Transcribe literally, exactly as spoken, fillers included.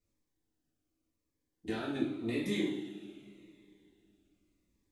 Yani ne diyeyim?